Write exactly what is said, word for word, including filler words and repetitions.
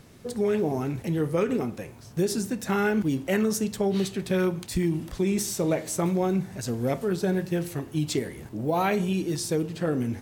What's going on, and you're voting on things. This is the time we've endlessly told Mister Taube to please select someone as a representative from each area. Why he is so determined